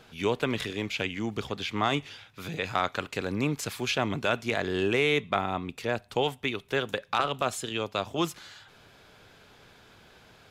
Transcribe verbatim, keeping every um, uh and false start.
עליות המחירים שהיו בחודש מאי, והכלכלנים צפו שהמדד יעלה במקרה הטוב ביותר בארבע עשיריות האחוז.